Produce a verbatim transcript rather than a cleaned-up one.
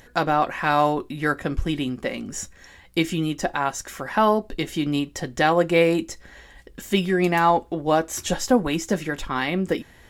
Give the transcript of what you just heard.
about how you're completing things. If you need to ask for help, if you need to delegate, figuring out what's just a waste of your time that